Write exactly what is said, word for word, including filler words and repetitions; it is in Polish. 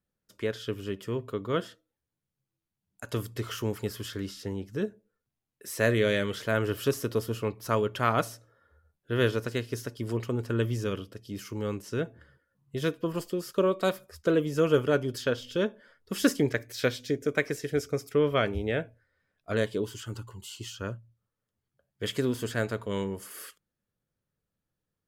pierwszy w życiu kogoś? A to tych szumów nie słyszeliście nigdy? Serio, ja myślałem, że wszyscy to słyszą cały czas, że wiesz, że tak jak jest taki włączony telewizor, taki szumiący i że po prostu skoro tak w telewizorze, w radiu trzeszczy, to wszystkim tak trzeszczy i to tak jesteśmy skonstruowani, nie? Ale jak ja usłyszałem taką ciszę, wiesz kiedy usłyszałem taką w...